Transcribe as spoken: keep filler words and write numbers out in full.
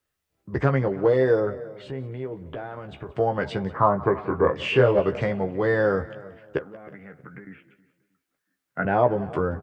becoming aware, seeing Neil Diamond's performance in the context of that show, I became aware that Robbie had produced an album for